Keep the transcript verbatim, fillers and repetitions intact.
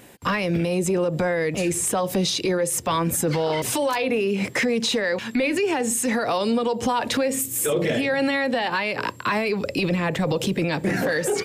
I am Maisie LaBerge, a selfish, irresponsible, flighty creature. Maisie has her own little plot twists okay. here and there that I I even had trouble keeping up at first.